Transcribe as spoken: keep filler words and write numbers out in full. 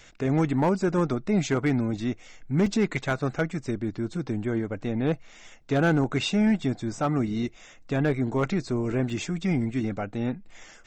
대우지 마오쩌둥도 땡쇼베 농지 메제 그 차선 탈주 제베도 주된죠 요바데네 대나노 그 신유진주 삼루이 대나긴 거티조 렘지 슈진 윤주인 바덴